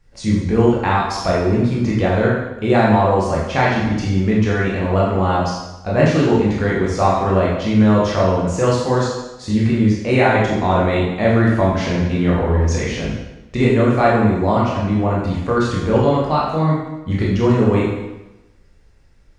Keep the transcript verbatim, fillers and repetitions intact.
to build apps by linking together A I models like ChatGPT, Midjourney, and Eleven Labs. Eventually, we'll integrate with software like Gmail, Trello, and Salesforce, so you can use A I to automate every function in your organization. To get notified when we launch and be one of the first to build on the platform, you can join the wait